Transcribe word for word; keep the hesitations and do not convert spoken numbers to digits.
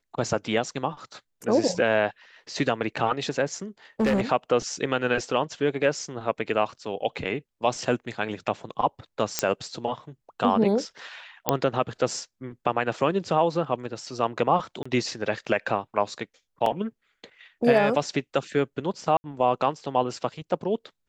Quesadillas gemacht. Das oh. ist äh, südamerikanisches Essen, mhm. denn ich habe das in meinen Restaurants früher gegessen und habe gedacht so, okay, was hält mich eigentlich davon ab, das selbst zu machen? Gar mhm. nichts. Und dann habe ich das bei meiner Freundin zu Hause, haben wir das zusammen gemacht und die sind recht lecker rausgekommen. Ja. Äh, was wir dafür benutzt haben, war ganz normales Fajita-Brot.